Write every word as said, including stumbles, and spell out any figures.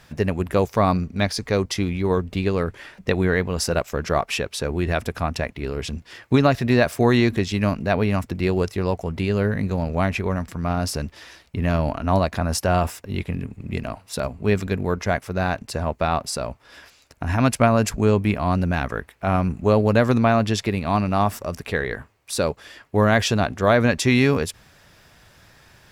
then it would go from Mexico to your dealer that we were able to set up for a drop ship. So we'd have to contact dealers, and we'd like to do that for you because you don't, that way you don't have to deal with your local dealer and going, why aren't you ordering from us? And, you know, and all that kind of stuff. You can, you know, so we have a good word track for that to help out. So uh, how much mileage will be on the Maverick? Um, well, whatever the mileage is getting on and off of the carrier. So we're actually not driving it to you. It's